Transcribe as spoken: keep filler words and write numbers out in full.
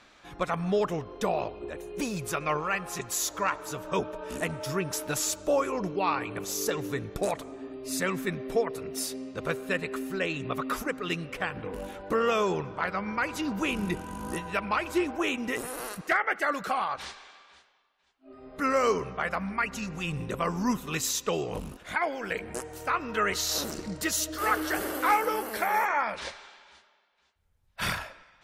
but a mortal dog that feeds on the rancid scraps of hope and drinks the spoiled wine of self-importance. Self-importance, the pathetic flame of a crippling candle, blown by the mighty wind, the, the mighty wind, damn it, Alucard! Blown by the mighty wind of a ruthless storm, howling, thunderous destruction, Alucard!